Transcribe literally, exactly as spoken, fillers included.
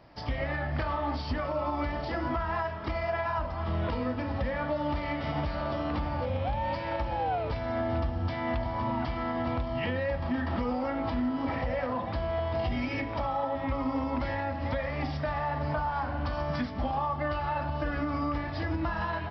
Scared, don't show it, you might get out, or the devil is. Yeah, if you're going through hell, keep on moving, face that fire, just walk right through it, you might.